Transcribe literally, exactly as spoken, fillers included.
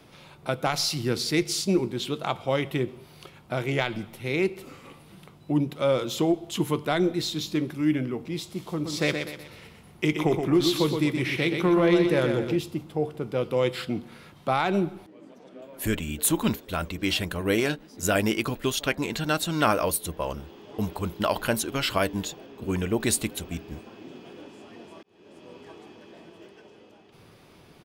das Sie hier setzen, und es wird ab heute Realität. Und so zu verdanken ist es dem grünen Logistikkonzept EcoPlus von D B Schenker-Rail, der Logistiktochter der Deutschen Bahn. Für die Zukunft plant D B Schenker-Rail, seine EcoPlus-Strecken international auszubauen, um Kunden auch grenzüberschreitend grüne Logistik zu bieten.